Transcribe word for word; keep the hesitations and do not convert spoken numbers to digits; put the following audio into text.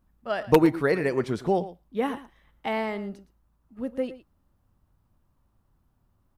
But but we created it, which was cool. Yeah. And with the